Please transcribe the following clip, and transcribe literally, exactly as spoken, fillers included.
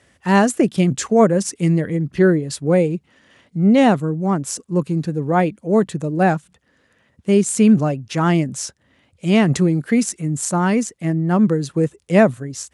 as they came toward us in their imperious way, never once looking to the right or to the left. They seemed like giants, and to increase in size and numbers with every step.